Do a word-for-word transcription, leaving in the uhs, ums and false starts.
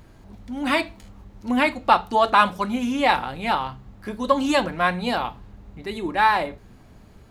มึงให้มึงให้กูปรับตัวตามคนเหี้ยๆอย่างเงี้ยเหรอคือกูต้องเหี้ยเหมือนมันเงี้ยเหรอถึงจะอยู่ได้